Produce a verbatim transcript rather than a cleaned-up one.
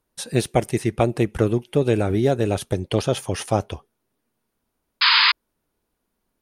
Es participante y producto de la vía de las pentosas fosfato.